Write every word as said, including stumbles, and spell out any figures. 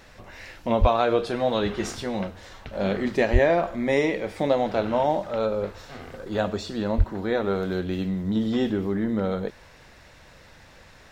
On en parlera éventuellement dans les questions euh, ultérieures, mais fondamentalement, euh, il est impossible évidemment de couvrir le, le, les milliers de volumes. Euh,